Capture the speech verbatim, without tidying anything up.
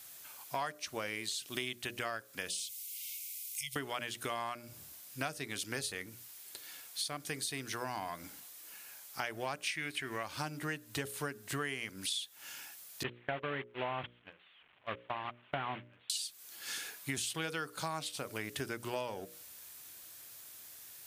Archways lead to darkness. Everyone is gone. Nothing is missing. Something seems wrong. I watch you through a hundred different dreams, discovering lostness or foundness. You slither constantly to the globe.